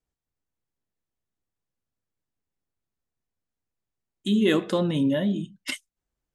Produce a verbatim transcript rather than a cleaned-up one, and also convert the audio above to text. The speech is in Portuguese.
E eu tô nem aí.